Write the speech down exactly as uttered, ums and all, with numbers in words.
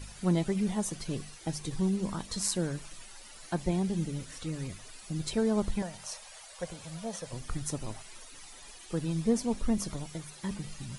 Whenever you hesitate as to whom you ought to serve, abandon the exterior, the material appearance, for the invisible principle. For the invisible principle is everything.